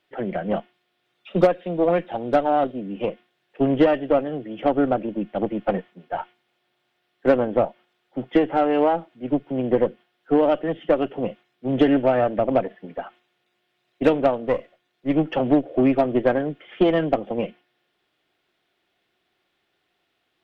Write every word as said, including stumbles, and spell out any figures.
편이라며 추가 침공을 정당화하기 위해 존재하지도 않은 위협을 만들고 있다고 비판했습니다. 그러면서 국제사회와 미국 국민들은 그와 같은 시각을 통해 문제를 봐야 한다고 말했습니다. 이런 가운데 미국 정부 고위 관계자는 씨엔엔 방송에